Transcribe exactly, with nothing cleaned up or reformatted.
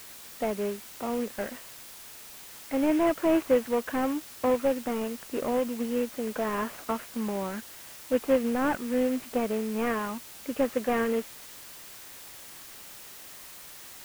that is, bone earth. And in their places will come over the bank the old weeds and grass off the moor, which is not room to get in now, because the ground is